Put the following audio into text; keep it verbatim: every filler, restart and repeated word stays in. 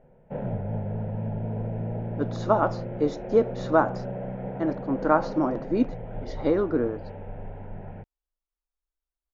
It swart is djipswart en it kontrast mei it wyt is heel grut.